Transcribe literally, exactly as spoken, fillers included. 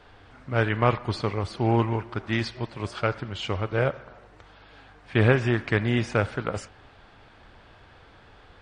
ماري مرقس الرسول والقديس بطرس خاتم الشهداء في هذه الكنيسة في الأسكندرية.